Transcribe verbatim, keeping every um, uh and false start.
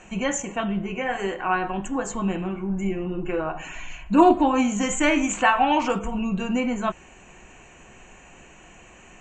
Les dégâts, c'est faire du dégât avant tout à soi-même, hein, je vous le dis. Donc, euh, donc on, ils essayent, ils s'arrangent pour nous donner les informations.